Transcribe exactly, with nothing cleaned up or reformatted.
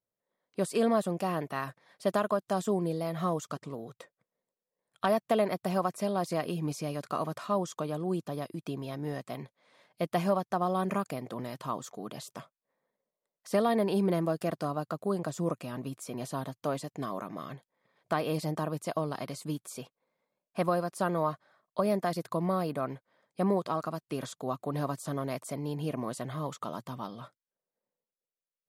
Jos ilmaisun kääntää, se tarkoittaa suunnilleen hauskat luut. Ajattelen, että he ovat sellaisia ihmisiä, jotka ovat hauskoja luita ja ytimiä myöten, että he ovat tavallaan rakentuneet hauskuudesta. Sellainen ihminen voi kertoa vaikka kuinka surkean vitsin ja saada toiset nauramaan. Tai ei sen tarvitse olla edes vitsi. He voivat sanoa, ojentaisitko maidon, ja muut alkavat tirskua, kun he ovat sanoneet sen niin hirmuisen hauskalla tavalla.